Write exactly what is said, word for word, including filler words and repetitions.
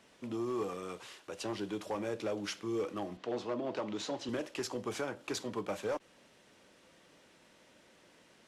de euh, bah tiens j'ai deux trois mètres là où je peux. Non, on pense vraiment en termes de centimètres, qu'est-ce qu'on peut faire, qu'est-ce qu'on peut pas faire.